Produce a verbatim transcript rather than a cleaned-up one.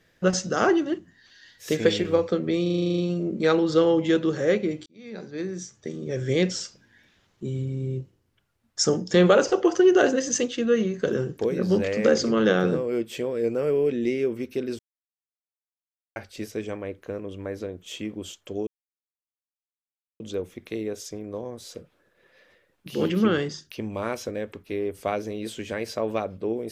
da cidade, né? Tem Sim. festival também em alusão ao dia do reggae aqui, às vezes tem eventos e são, tem várias oportunidades nesse sentido aí, cara. Pois é bom que tu desse uma olhada. Não, eu tinha, eu não, eu olhei, eu vi que eles artistas jamaicanos mais antigos todos, eu fiquei assim, nossa, que, bom demais. Que, que massa, né? Porque fazem isso já em Salvador, em